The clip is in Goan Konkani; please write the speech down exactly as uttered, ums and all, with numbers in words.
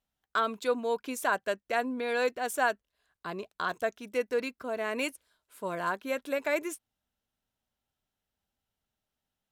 आमच्यो मोखी सातत्यान मेळयत आसात आनी आतां कितें तरी खऱ्यांनीच फळाक येतलें काय दिसता.